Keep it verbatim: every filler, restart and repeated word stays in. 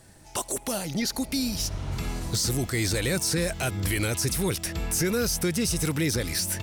Покупай, не скупись! Звукоизоляция от двенадцать вольт. Цена сто десять рублей за лист.